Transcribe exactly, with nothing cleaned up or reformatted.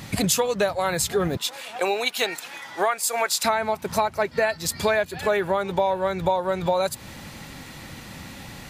We controlled that line of scrimmage, and when we can run so much time off the clock like that, just play after play, run the ball, run the ball, run the ball, that's